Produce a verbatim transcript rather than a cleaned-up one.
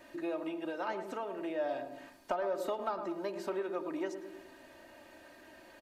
அப்படிங்கிறது தான் இஸ்ரோவினுடைய தலைவர் சோம்நாத் இன்னைக்கு சொல்லியிருக்கக்கூடிய